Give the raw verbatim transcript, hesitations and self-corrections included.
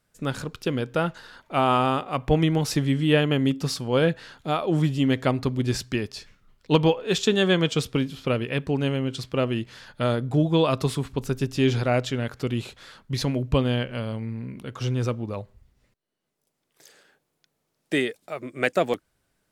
na chrbte meta a, a pomimo si vyvíjajme my to svoje a uvidíme, kam to bude spieť. Lebo ešte nevieme, čo spraví Apple, nevieme, čo spraví uh, Google a to sú v podstate tiež hráči, na ktorých by som úplne um, akože nezabúdal. Ty, Meta